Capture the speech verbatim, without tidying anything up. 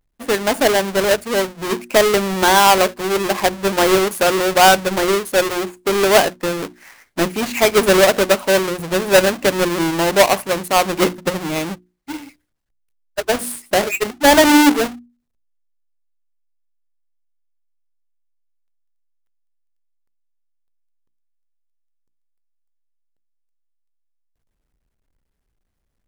مثلا دلوقتي هو بيتكلم معاه على طول لحد ما يوصل وبعد ما يوصل وفي كل وقت، مفيش حاجة زي الوقت ده خالص. بس زمان كان الموضوع أصلا صعب جدا يعني. بس فهي دي فعلا ميزة.